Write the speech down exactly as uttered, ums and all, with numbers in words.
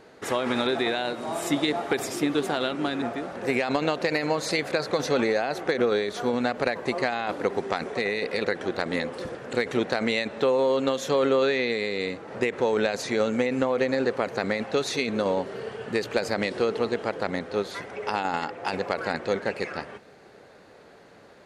¿Sobre menores de edad sigue persistiendo esa alarma en el sentido? Digamos, no tenemos cifras consolidadas, pero es una práctica preocupante el reclutamiento. Reclutamiento no solo de, de población menor en el departamento, sino desplazamiento de otros departamentos a, al departamento del Caquetá.